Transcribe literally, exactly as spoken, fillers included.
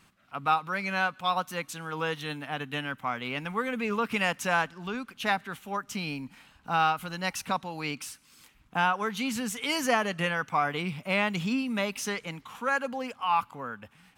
about bringing up politics and religion at a dinner party. And then we're going to be looking at uh, Luke chapter fourteen uh, for the next couple weeks, uh, where Jesus is at a dinner party, and he makes it incredibly awkward